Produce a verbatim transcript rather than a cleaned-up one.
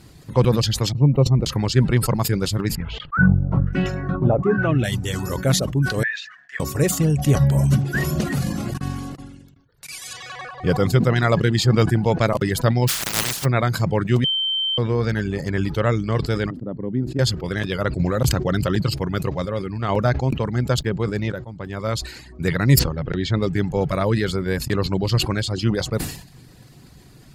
Con todos estos asuntos, antes como siempre, información de servicios. La tienda online de Eurocasa punto es te ofrece el tiempo. Y atención también a la previsión del tiempo para hoy. Estamos en naranja por lluvia. Todo en el, en el litoral norte de nuestra provincia se podrían llegar a acumular hasta cuarenta litros por metro cuadrado en una hora, con tormentas que pueden ir acompañadas de granizo. La previsión del tiempo para hoy es de cielos nubosos con esas lluvias